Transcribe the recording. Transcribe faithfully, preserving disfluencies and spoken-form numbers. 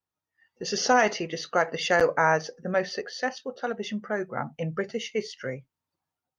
The Society described the show as "the most successful television programme in British history".